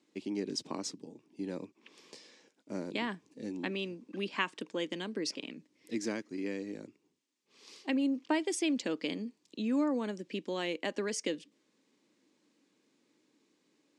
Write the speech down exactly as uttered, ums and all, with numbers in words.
making it as possible, you know? Um, yeah. And I mean, we have to play the numbers game. Exactly. Yeah, yeah, yeah. I mean, by the same token, you are one of the people I, at the risk of